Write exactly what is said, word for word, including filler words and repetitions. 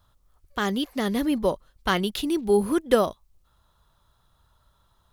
পানীত নানামিব। পানীখিনি বহুত দ!